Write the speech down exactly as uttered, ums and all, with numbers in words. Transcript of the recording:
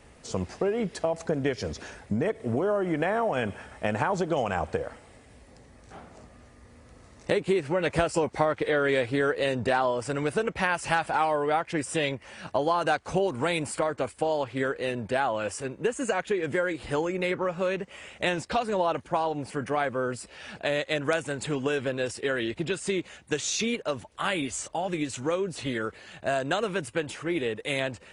Some pretty tough conditions. Nick, where are you now, and, and how's it going out there? Hey, Keith, we're in the Kessler Park area here in Dallas, and within the past half hour, we're actually seeing a lot of that cold rain start to fall here in Dallas. And this is actually a very hilly neighborhood, and it's causing a lot of problems for drivers and residents who live in this area. You can just see the sheet of ice, all these roads here. Uh, none of it's been treated, and